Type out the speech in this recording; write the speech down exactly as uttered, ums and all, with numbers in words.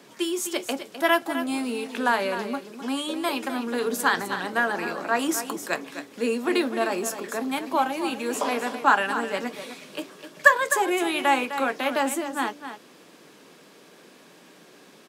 At least എത്ര കുഞ്ഞ് വീട്ടിലായാലും മെയിനായിട്ട് നമ്മൾ ഒരു സാധനം കാണും, എന്താണെന്നറിയോ? Rice cooker. എവിടെയുണ്ട് റൈസ് കുക്കർ? ഞാൻ കുറേ വീഡിയോസിലായിട്ട് അത് പറയണമെന്ന് വെച്ചാൽ എത്ര ചെറിയ വീടായിക്കോട്ടെ, ഡസൻറ്റ് മാറ്റർ.